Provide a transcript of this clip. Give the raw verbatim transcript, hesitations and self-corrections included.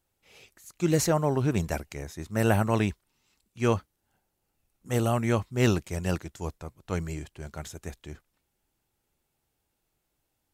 Kyllä se on ollut hyvin tärkeää. Siis meillähän oli jo, meillä on jo melkein neljäkymmentä vuotta toimii yhtyeen kanssa tehty